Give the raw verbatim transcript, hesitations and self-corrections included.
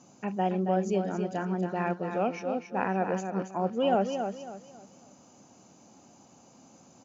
اولین بازی جام جهانی برگزار شد و عربستان آبروی آسیا